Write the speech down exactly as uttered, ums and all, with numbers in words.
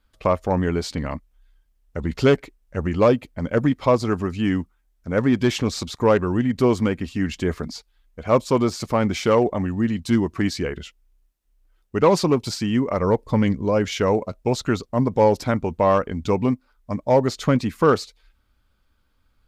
platform you're listening on. Every click, every like, and every positive review, and every additional subscriber really does make a huge difference. It helps others to find the show, and we really do appreciate it. We'd also love to see you at our upcoming live show at Buskers on the Ball Temple Bar in Dublin on August twenty-first.